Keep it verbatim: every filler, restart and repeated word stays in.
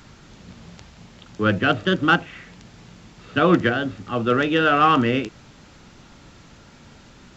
were just as much soldiers of the regular army